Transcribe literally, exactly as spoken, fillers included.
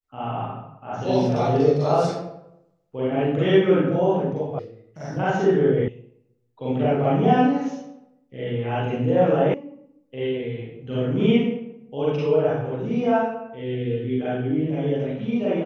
a, a hacer el desayuno. Bueno, el previo, el post, el post. Nace el bebé. Comprar pañales, eh, atenderla, eh, dormir ocho horas por día, eh, la vivir una vida tranquila.